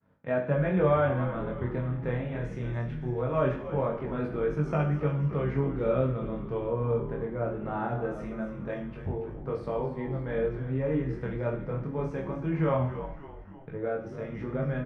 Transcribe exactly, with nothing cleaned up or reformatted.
É até melhor, né, mano? Porque não tem assim, né? Tipo, é lógico, pô, aqui nós dois, você sabe que eu não tô julgando, não tô, tá ligado? Nada, assim, né? Não tem, tipo, tô só ouvindo mesmo. E é isso, tá ligado? Tanto você quanto o João, tá ligado? Sem julgamento.